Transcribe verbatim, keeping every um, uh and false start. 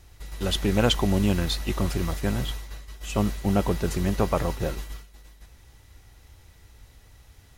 Las primeras comuniones y confirmaciones son un acontecimiento parroquial.